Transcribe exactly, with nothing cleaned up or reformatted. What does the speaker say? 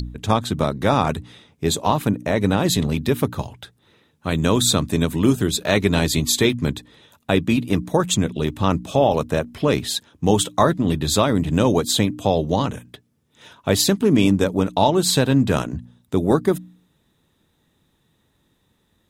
that talks about God is often agonizingly difficult. I know something of Luther's agonizing statement, "I beat importunately upon Paul at that place, most ardently desiring to know what Saint Paul wanted." I simply mean that when all is said and done, the work of